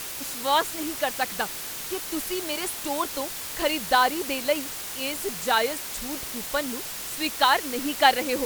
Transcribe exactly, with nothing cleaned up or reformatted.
ਵਿਸ਼ਵਾਸ ਨਹੀਂ ਕਰ ਸਕਦਾ ਕੀ ਤੁਸੀਂ ਮੇਰੇ ਸਟੋਰ ਤੋਂ ਖ਼ਰੀਦਦਾਰੀ ਦੇ ਲਈ ਇਸ ਜਾਇਜ਼ ਛੂਟ ਕੂਪਨ ਨੂੰ ਸਵੀਕਾਰ ਨਹੀਂ ਕਰ ਰਹੇ ਹੋ।